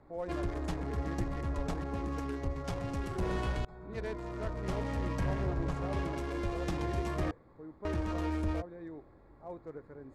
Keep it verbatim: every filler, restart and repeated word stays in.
pojma prilike kao nije reći čak ni opštini komunalnim stavljama koje su prilike koju prvi stavljaju autoreferencijom.